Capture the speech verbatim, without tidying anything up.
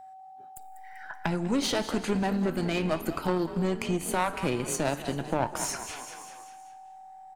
I wish I could remember the name of the cold milky sake served in a box.